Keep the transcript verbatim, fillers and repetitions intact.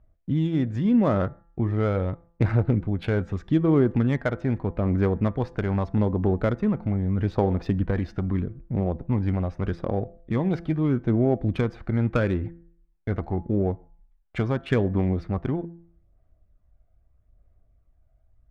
И Дима уже, получается, скидывает мне картинку, там, где вот на постере у нас много было картинок, мы нарисованы, все гитаристы были, вот, ну, Дима нас нарисовал. И он мне скидывает его, получается, в комментарии. Я такой, о, что за чел, думаю, смотрю.